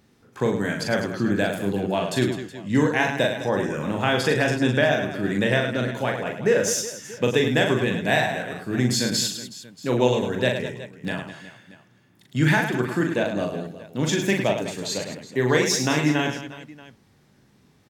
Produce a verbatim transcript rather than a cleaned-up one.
programs have recruited that for a little while too. You're at that party though, and Ohio State hasn't been bad at recruiting. They haven't done it quite like this, but they've never been bad at recruiting since, you know, well over a decade now. You have to recruit at that level. I want you to think about this for a second. Erase ninety-nine